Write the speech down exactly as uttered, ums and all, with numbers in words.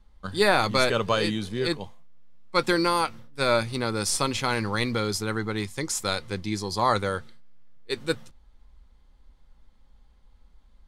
Yeah, you but... You just got to buy it, a used vehicle. It, but they're not the, you know, the sunshine and rainbows that everybody thinks that the diesels are. They're... It, the,